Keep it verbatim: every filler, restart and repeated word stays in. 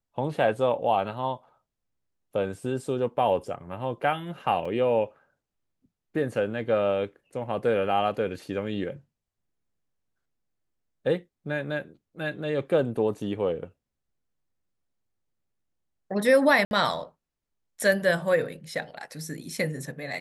红起来之后，哇，然后粉丝数就暴涨，然后刚好又变成那个中华队的啦啦队的其中一员，诶，那那那那又更多机会了。我觉得外貌真的会有影响啦，就是以现实层面来